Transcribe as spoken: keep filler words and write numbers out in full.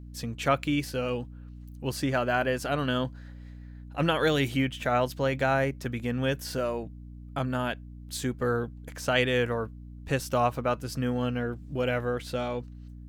releasing Chucky, so we'll see how that is. I don't know. I'm not really a huge Child's Play guy to begin with, so I'm not super excited or pissed off about this new one or whatever, so